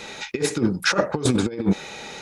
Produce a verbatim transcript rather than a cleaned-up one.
If the truck wasn't available